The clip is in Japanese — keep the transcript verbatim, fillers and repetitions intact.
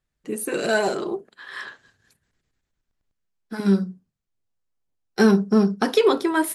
です。うん。うん、うん。秋も来ます